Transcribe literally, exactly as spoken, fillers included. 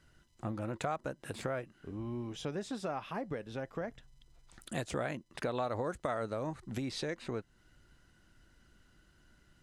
I'm going to top it. That's right. Ooh, so this is a hybrid. Is that correct? That's right. It's got a lot of horsepower, though. V six with